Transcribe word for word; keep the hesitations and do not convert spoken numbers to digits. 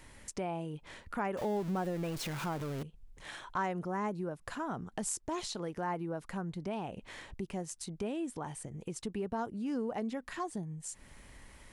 "Stay," cried Old Mother Nature heartily. "I am glad you have come, especially glad you have come today, because today's lesson is to be about you and your cousins."